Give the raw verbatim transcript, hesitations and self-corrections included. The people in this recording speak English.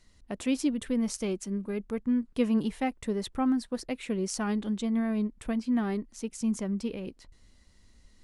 A treaty between the States and Great Britain giving effect to this promise was actually signed on January twenty-ninth, sixteen seventy-eight.